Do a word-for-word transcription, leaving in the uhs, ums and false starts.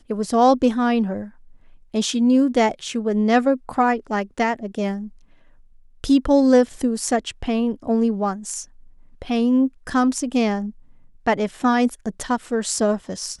It was all behind her, and she knew that she would never cry like that again. People live through such pain only once. Pain comes again, but it finds a tougher surface.